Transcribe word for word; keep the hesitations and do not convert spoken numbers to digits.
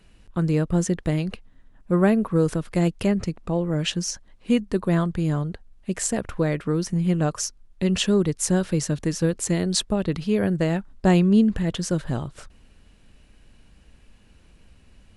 On the opposite bank, a rank growth of gigantic bulrushes hid the ground beyond, except where it rose in hillocks and showed its surface of desert sand spotted here and there by mean patches of heath.